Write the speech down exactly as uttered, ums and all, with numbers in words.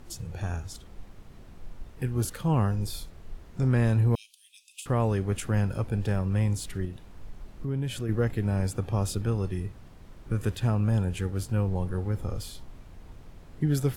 in the past. It was Carnes, the man who operated the trolley which ran up and down Main Street, who initially recognized the possibility that the town manager was no longer with us. He was the